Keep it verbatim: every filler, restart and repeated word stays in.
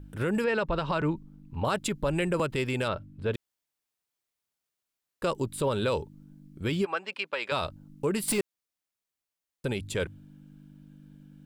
రెండువేల పదహారు మార్చి పన్నెండవ తేదీన జరిగిన ఉత్సవంలో వెయ్యి మందికి పైగా ఒడిస్సీ ఇచ్చారు.